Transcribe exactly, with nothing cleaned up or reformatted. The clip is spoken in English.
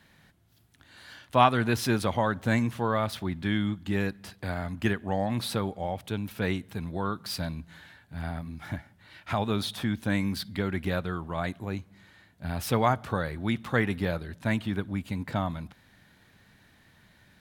Father, this is a hard thing for us. We do get um, get it wrong so often, faith and works, and um, how those two things go together rightly. Uh, so I pray, we pray together. Thank you that we can come and